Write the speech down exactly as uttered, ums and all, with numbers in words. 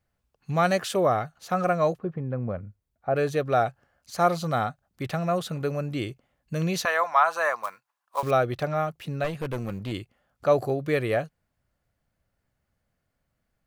मानेकश'आ सांग्रांआव फैफिनदोंमोन आरो जेब्ला सार्जना बिथांनाव सोंदोंमोन दि नोंनि सायाव मा जायामोन, अब्ला बिथाङा फिननाय होदोंमोन दि गावखौ बेरेआ जोबोद